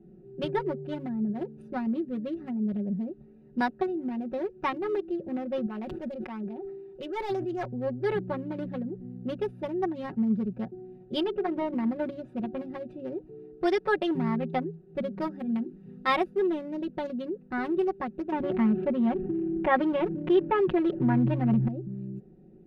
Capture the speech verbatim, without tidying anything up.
மிக முக்கியமானவர் சுவாமி விவேகானந்தர் அவர்கள். மக்களின் மனதில் தன்னம்பிக்கை உணர்வை வளர்ப்பதற்காக இவர் எழுதிய ஒவ்வொரு பொன்மொழிகளும் மிக சிறந்தமையா அமைஞ்சிருக்கு. இன்னைக்கு வந்து நம்மளுடைய சிறப்பு நிகழ்ச்சியில் புதுக்கோட்டை மாவட்டம் திருக்கோகரணம் அரசு மேல்நிலைப் பள்ளியின் ஆங்கில பட்டதாரி ஆசிரியர் கவிஞர் கீதாஞ்சலி மன்றன் அவர்கள்